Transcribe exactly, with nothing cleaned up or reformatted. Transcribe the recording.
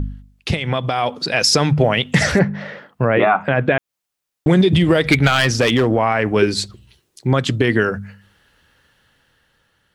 came about at some point, right? Yeah. At that, when did you recognize that your why was much bigger?